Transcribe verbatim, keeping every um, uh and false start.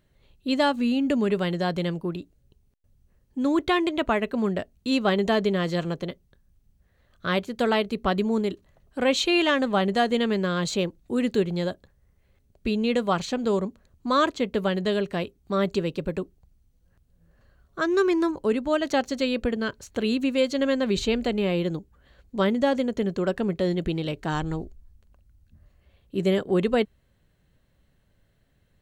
ഇതാ വീണ്ടും ഒരു വനിതാ ദിനം കൂടി. നൂറ്റാണ്ടിൻ്റെ പഴക്കമുണ്ട് ഈ വനിതാ ദിനാചരണത്തിന്. ആയിരത്തി തൊള്ളായിരത്തി പതിമൂന്നിൽ റഷ്യയിലാണ് വനിതാ ദിനം എന്ന ആശയം ഉരുത്തിരിഞ്ഞത്. പിന്നീട് വർഷം തോറും മാർച്ച് എട്ട് വനിതകൾക്കായി മാറ്റിവെക്കപ്പെട്ടു. അന്നും ഇന്നും ഒരുപോലെ ചർച്ച ചെയ്യപ്പെടുന്ന സ്ത്രീ വിവേചനം എന്ന വിഷയം തന്നെയായിരുന്നു വനിതാ ദിനത്തിന് തുടക്കമിട്ടതിന് പിന്നിലെ കാരണവും. ഇതിന് ഒരു